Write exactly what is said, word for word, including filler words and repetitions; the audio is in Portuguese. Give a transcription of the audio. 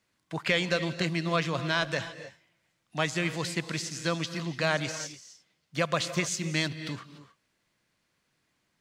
porque ainda não terminou a jornada, mas eu e você precisamos de lugares de abastecimento